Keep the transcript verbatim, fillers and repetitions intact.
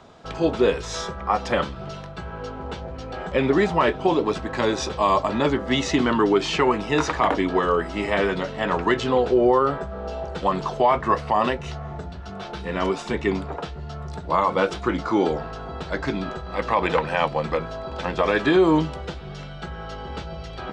pulled this à thème. And the reason why I pulled it was because uh, another V C member was showing his copy where he had an, an original oar, one quadraphonic, and I was thinking, wow, that's pretty cool. I couldn't, I probably don't have one, but turns out I do.